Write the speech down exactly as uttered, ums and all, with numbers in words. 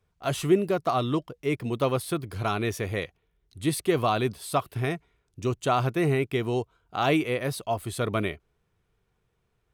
اشون کا تعلق ایک متوسط گھرانے سے ہے جس کے والد سخت ہیں جو چاہتے ہیں کہ وہ آئی اے ایس آفیسر بنے۔